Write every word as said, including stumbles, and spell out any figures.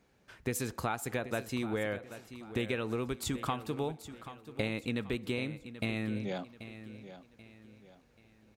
This is classic Atleti where they get a little bit too comfortable in a big game, and yeah.